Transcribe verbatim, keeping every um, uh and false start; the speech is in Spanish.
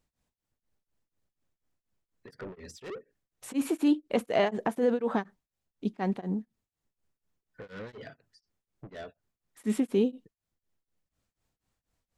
¿Es como Street? Sí, sí, sí, este, ha- hace de bruja y cantan. Ah, ya, ya. Sí, sí, sí.